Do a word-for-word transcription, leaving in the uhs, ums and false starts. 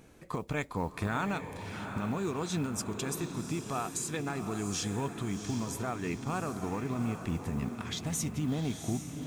Preko okeana, na moju rođendansku čestitku tipa sve najbolje u životu i puno zdravlja i para, odgovorila mi je pitanjem: a šta si ti meni kup...